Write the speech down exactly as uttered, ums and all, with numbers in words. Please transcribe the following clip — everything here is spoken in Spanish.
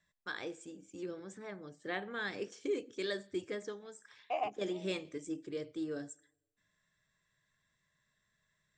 Mae, sí, sí, vamos a demostrar, mae, que, que las ticas somos inteligentes y creativas.